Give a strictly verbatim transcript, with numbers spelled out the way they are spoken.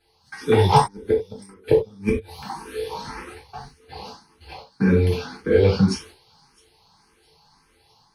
elephant